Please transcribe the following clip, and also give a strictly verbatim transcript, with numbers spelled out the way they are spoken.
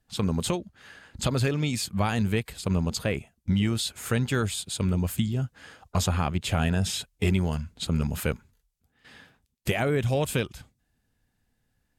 som nummer to. Thomas Helmis, Vejen Væk som nummer tre. Muse, Frangers som nummer fire. Og så har vi China's Anyone som nummer fem. Det er jo et hårdt felt.